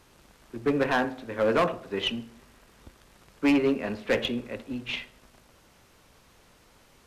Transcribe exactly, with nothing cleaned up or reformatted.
We bring the hands to the horizontal position, breathing and stretching at each